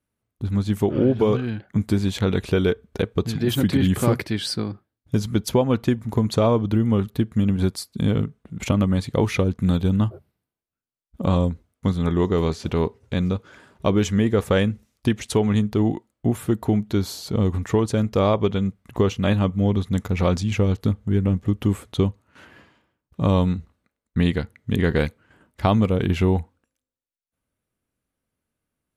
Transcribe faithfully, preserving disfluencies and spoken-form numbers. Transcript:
Das muss ich von oben und das ist halt eine kleine Depper zum Aufgreifen. Das ist natürlich praktisch so. Also bei zweimal tippen kommt es auch, aber dreimal tippen, wenn ich jetzt ja, standardmäßig ausschalten hat, ja, ne? Uh, muss ich noch schauen, was ich da ändere. Aber ist mega fein. Tippst zweimal hinter rauf, kommt das uh, Control Center, aber dann gehst du in Einheit-Modus und dann kannst du alles einschalten, wie dann Bluetooth und so. Um, mega, mega geil. Kamera ist schon